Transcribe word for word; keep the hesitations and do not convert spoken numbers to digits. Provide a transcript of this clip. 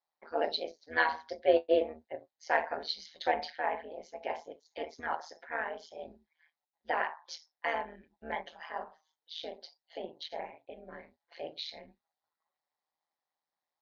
psychologist, and after being a psychologist for twenty-five years, I guess it's it's not surprising that um, mental health should feature in my fiction.